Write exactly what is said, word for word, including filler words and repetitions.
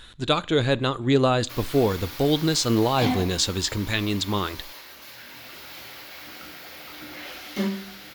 The doctor had not realized before the boldness and liveliness of his companion's mind.